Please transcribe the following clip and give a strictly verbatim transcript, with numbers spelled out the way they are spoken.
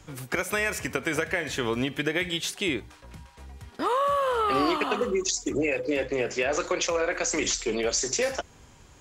В Красноярске-то ты заканчивал не педагогический. Не педагогический, нет, нет, нет. Я закончил аэрокосмический университет.